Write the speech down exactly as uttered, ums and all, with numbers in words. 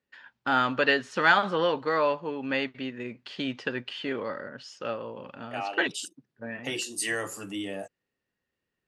Um, but it surrounds a little girl who may be the key to the cure. So uh, it's pretty. Patient zero for the uh,